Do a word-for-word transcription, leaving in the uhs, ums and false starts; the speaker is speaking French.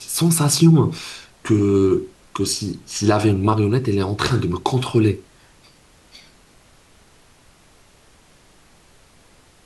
sensation que, que si, s'il avait une marionnette, elle est en train de me contrôler.